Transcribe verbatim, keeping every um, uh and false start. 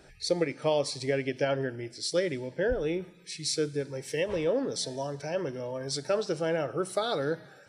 somebody called and said, you got to get down here and meet this lady. Well, apparently she said that my family owned this a long time ago. And as it comes to find out, her father